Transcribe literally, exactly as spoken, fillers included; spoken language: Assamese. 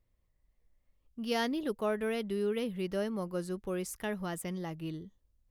জ্ঞানী লোকৰ দৰে দুয়োৰে হৃদয় মগজু পৰিষ্কাৰ হোৱা যেন লাগিল